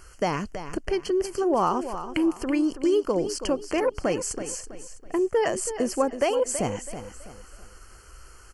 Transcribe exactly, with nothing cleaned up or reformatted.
that, the pigeons flew off, and three eagles took their places. And this is what they said.